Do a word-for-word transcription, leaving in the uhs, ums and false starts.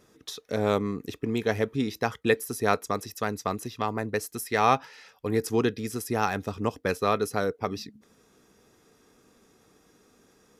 Ähm, ich bin mega happy. Ich dachte, letztes Jahr zwanzig zweiundzwanzig war mein bestes Jahr und jetzt wurde dieses Jahr einfach noch besser. Deshalb habe ich